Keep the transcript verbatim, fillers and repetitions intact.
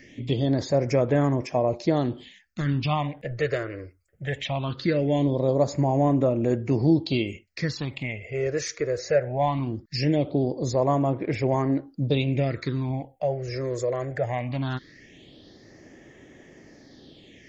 دهن سرجادیان و چالاکیان انجام ددن. ده چالاکی وان و رورس ماوان دا لدهو که کسی که هیرش کرده سر وانو جنک و ظلامک جوان بریندار کرنو او جو ظلام گهاندنه